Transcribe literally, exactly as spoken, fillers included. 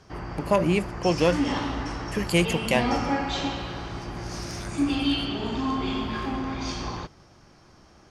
Bu kadar iyi futbolcular Türkiye'ye çok gelmedi.